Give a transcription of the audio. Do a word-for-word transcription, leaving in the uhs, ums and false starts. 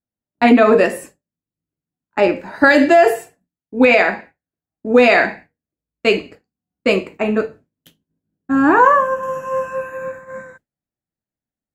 I know this. I've heard this. Where? Where? Think. Think. I know. Ah.